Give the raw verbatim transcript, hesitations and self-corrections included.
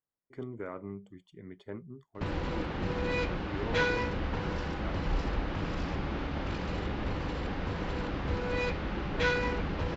Risiken werden durch die Emittenten häufig durch den höheren